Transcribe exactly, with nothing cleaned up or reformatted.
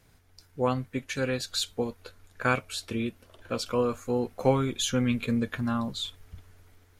One picturesque spot, Carp Street, has colorful koi swimming in the canals.